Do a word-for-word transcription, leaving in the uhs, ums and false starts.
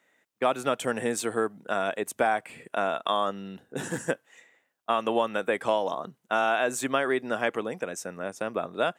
God does not turn his or her uh, its back uh, on on the one that they call on. Uh, as you might read in the hyperlink that I sent last time, blah, blah, blah,